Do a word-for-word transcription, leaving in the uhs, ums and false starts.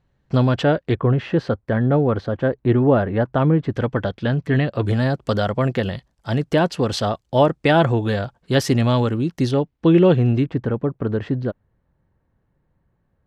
रत्नमाच्या एकुणीसशें सत्त्याणव वर्साच्या इरुवार ह्या तमिळ चित्रपटांतल्यान तिणें अभिनयांत पदार्पण केलें आनी त्याच वर्सा और प्यार हो गया ह्या सिनेमावरवीं तिचो पयलो हिंदी चित्रपट प्रदर्शीत जालो.